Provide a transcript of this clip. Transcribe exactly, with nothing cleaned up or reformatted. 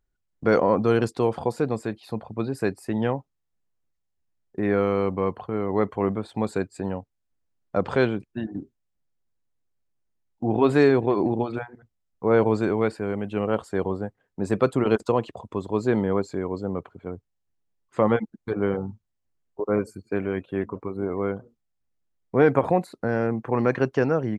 Bah, en dans les restaurants français, dans celles qui sont proposées, ça va être saignant et heu, bah, après, heu, ouais, pour le bœuf, moi, ça va être saignant. Après, je si ou rosé ro ou rosé. Ouais, rosé, ouais, c'est medium rare, c'est rosé. Mais c'est pas tous les restaurants qui proposent rosé, mais ouais, c'est rosé ma préférée. Enfin, même si c'est le ouais, c'est celle, heu, qui est composée, ouais. Ouais, par contre, hem, pour le magret de canard, ils